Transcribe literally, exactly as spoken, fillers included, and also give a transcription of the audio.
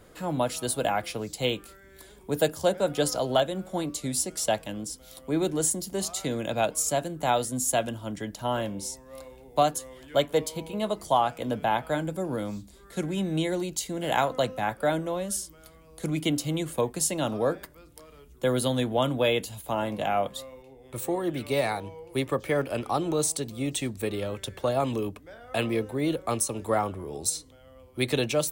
how much this would actually take. With a clip of just eleven point two six seconds, we would listen to this tune about seven thousand seven hundred times. But, like the ticking of a clock in the background of a room, could we merely tune it out like background noise? Could we continue focusing on work? There was only one way to find out. Before we began, we prepared an unlisted YouTube video to play on loop, and we agreed on some ground rules. We could adjust